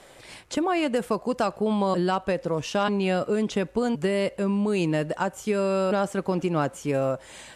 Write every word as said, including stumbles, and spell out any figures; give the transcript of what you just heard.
Ce mai e de făcut acum la Petroșani, începând de mâine? Ați, noastră continuați